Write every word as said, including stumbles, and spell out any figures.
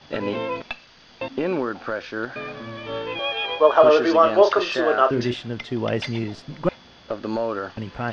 and the inward pressure. Well, hello everyone, welcome to another edition of Two Ways News of the motor.